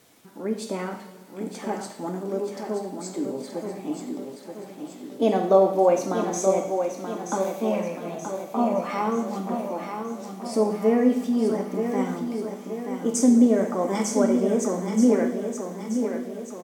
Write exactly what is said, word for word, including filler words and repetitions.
reached out and touched one of the little toadstools with her hand. In a low voice, Mama said, "A fairy ring. Oh, how wonderful. So very few have been found. It's a miracle, that's what it is, a miracle."